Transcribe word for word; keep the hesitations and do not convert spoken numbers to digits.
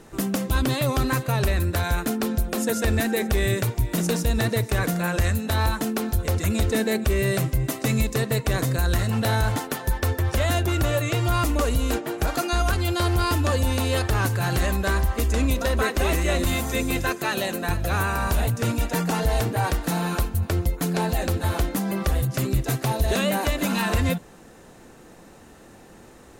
Mame wana kalenda sesene deke sesene deke kalenda etingite deke tingite deke kalenda jebi nerino amoyi akanga wanyuna no amoyi aka kalenda etingite deke tingita kalenda ka tingita kalenda ka kalenda tingita kalenda